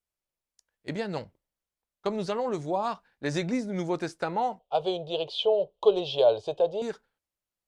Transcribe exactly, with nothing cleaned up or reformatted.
Eh bien non. Comme nous allons le voir, les églises du Nouveau Testament avaient une direction collégiale, c'est-à-dire